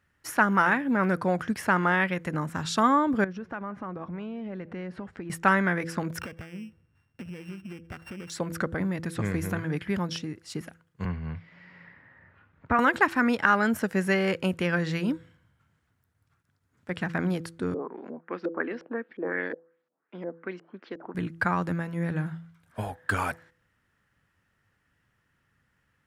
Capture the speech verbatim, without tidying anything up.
Sa mère, mais on a conclu que sa mère était dans sa chambre. Juste avant de s'endormir, elle était sur FaceTime avec son petit copain. Elle venait juste d'être partie avec son petit copain, mais elle était sur mm-hmm. FaceTime avec lui, rendu chez, chez elle. Mm-hmm. Pendant que la famille Allen se faisait interroger, fait que la famille est toute au poste de police, là, puis là, il y a un policier qui a trouvé le corps de Manuela. Oh, God!